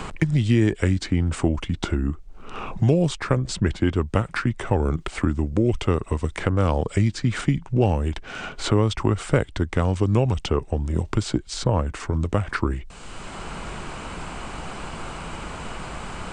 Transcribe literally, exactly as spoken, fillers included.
In the year eighteen forty-two, Morse transmitted a battery current through the water of a canal eighty feet wide so as to effect a galvanometer on the opposite side from the battery.